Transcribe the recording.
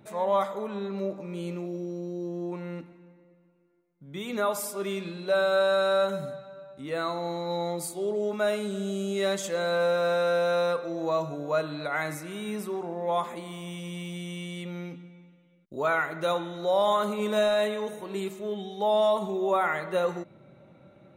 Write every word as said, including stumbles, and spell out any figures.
يفرح المؤمنون بنصر الله ينصر من يشاء وهو العزيز الرحيم وعد الله لا يخلف الله وعده